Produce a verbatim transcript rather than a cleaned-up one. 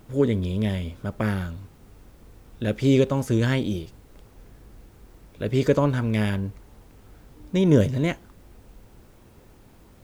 พูดอย่างนี้ไงมะปางแล้วพี่ก็ต้องซื้อให้อีกแล้วพี่ก็ต้องทำงานนี่เหนื่อยแล้วเนี่ย